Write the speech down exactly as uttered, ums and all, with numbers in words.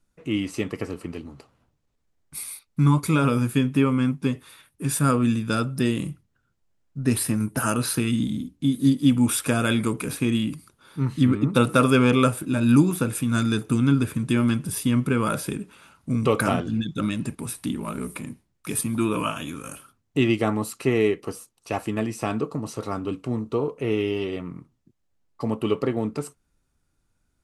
y siente que es el fin del mundo. No, claro, definitivamente esa habilidad de, de sentarse y, y- y- y buscar algo que hacer y, y- y Ujú. tratar de ver la, la luz al final del túnel, definitivamente siempre va a ser un cambio Total. netamente positivo, algo que, que sin duda va a ayudar. Y digamos que, pues ya finalizando, como cerrando el punto, eh, como tú lo preguntas,